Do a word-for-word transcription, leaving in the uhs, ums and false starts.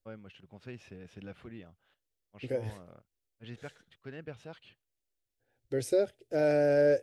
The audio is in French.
Ouais, moi je te le conseille, c'est c'est de la folie, hein. Franchement, Ok. euh, j'espère que tu connais Berserk. Berserk, euh,